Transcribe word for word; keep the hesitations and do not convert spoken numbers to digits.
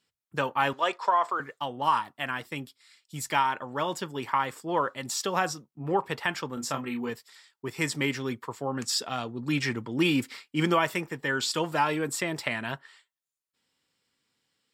though I like Crawford a lot, and I think he's got a relatively high floor and still has more potential than somebody with with his major league performance uh, would lead you to believe, even though I think that there's still value in Santana.